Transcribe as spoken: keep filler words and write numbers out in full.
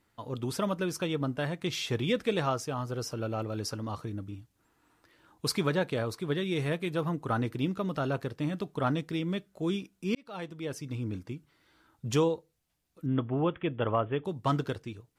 और दूसरा मतलब इसका यह बनता है कि शरीयत के लिहाज से हज़रत सल्लल्लाहु अलैहि वसल्लम आखिरी नबी हैं। उसकी वजह क्या है? उसकी वजह यह है कि जब हम कुरान करीम का मुताला करते हैं तो कुरान करीम में कोई एक आयत भी ऐसी नहीं मिलती जो नबूवत के दरवाजे को बंद करती हो।